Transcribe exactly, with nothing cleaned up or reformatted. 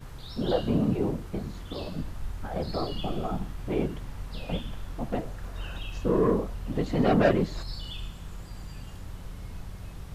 Loving you is so. I don't wanna wait. Wait. Okay. So this is a very